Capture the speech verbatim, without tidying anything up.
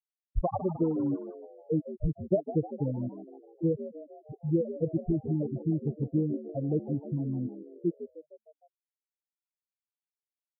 probably a constructive thing if your education is a future for doing and making change.